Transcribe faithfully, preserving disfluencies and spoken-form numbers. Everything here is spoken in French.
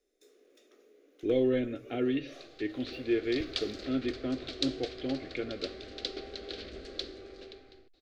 Lawren Harris est considéré comme un des peintres importants du Canada.